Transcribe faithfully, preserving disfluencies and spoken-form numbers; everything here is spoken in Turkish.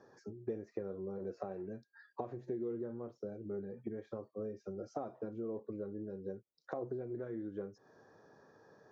deniz kenarında öyle sahilde. Hafif de gölgen varsa eğer böyle güneşin altında değilsen de saatlerce orada oturacaksın, dinleneceksin. Kalkacaksın, bir daha yüzeceksin.